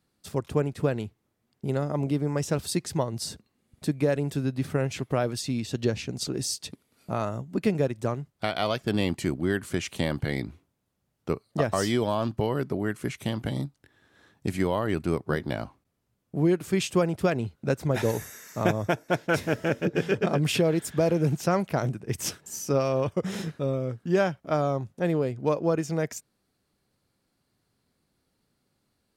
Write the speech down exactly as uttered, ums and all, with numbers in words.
for twenty twenty. You know, I'm giving myself six months to get into the differential privacy suggestions list. Uh, we can get it done. I, I like the name too, Weird Fish Campaign. The, yes. Are you on board the Weird Fish Campaign? If you are, you'll do it right now. Weird Fish twenty twenty. That's my goal. Uh, I'm sure it's better than some candidates. So, uh, yeah. Um, anyway, what what is next?